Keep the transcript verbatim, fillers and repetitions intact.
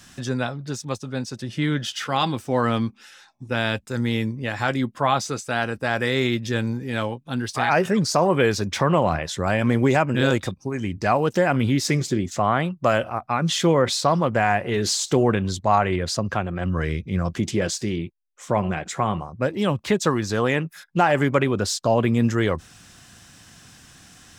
And that just must have been such a huge trauma for him that, I mean, yeah, how do you process that at that age and, you know, understand? I think some of it is internalized, right? I mean, we haven't yeah. really completely dealt with it. I mean, he seems to be fine, but I- I'm sure some of that is stored in his body of some kind of memory, you know, P T S D from that trauma. But, you know, kids are resilient. Not everybody with a scalding injury or